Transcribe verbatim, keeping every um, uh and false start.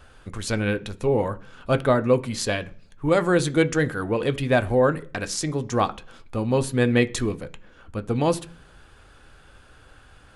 and presented it to Thor, Utgard-Loki said, "Whoever is a good drinker will empty that horn at a single draught, though most men make two of it. But the most